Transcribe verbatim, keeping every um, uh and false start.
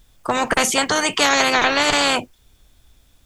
Como que siento de que agregarle